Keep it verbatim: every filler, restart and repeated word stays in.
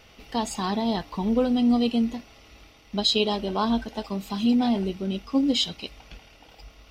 އެކާ ސާރާއަށް ކޮންގުޅުމެއް އޮވިގެންތަ؟ ބަޝީރާގެ ވާހަކަތަކުން ފަހީމާއަށް ލިބުނީ ކުއްލި ޝޮކެއް